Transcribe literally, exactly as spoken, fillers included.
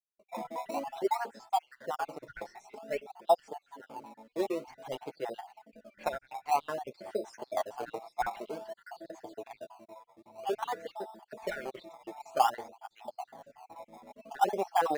Understand